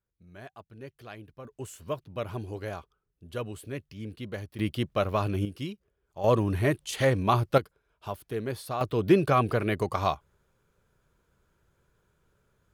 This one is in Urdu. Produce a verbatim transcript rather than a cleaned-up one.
میں اپنے کلائنٹ پر اس وقت برہم ہو گیا جب اس نے ٹیم کی بہتری کی پرواہ نہیں کی اور انہیں چھ ماہ تک ہفتے میں ساتوں دن کام کرنے کو کہا۔